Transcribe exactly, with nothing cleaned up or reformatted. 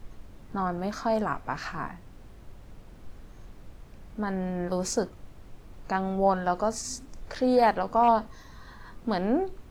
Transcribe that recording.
นอนไม่ค่อยหลับอะค่ะมันรู้สึกกังวลแล้วก็เครียดแล้วก็เหมือน